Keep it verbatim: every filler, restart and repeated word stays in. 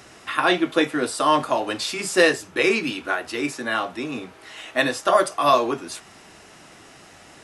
how you could play through a song called When She Says Baby by Jason Aldean. And it starts uh, with this